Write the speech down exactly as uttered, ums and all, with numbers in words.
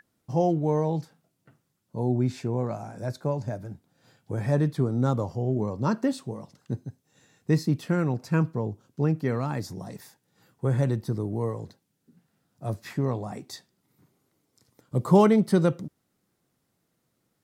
The whole world, oh, we sure are. That's called heaven. We're headed to another whole world, not this world. This eternal, temporal, blink your eyes life. We're headed to the world of pure light. According to the